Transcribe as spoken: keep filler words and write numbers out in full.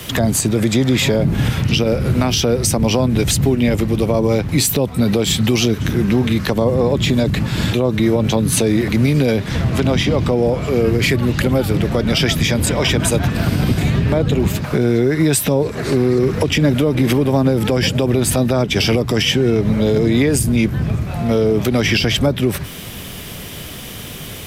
Mieszkańcy dowiedzieli się, że nasze samorządy wspólnie wybudowały istotny, dość duży, długi kawał, odcinek drogi łączącej gminy. Wynosi około siedmiu kilometrów, dokładnie sześć tysięcy osiemset metrów. Jest to odcinek drogi wybudowany w dość dobrym standardzie. Szerokość jezdni wynosi sześć metrów.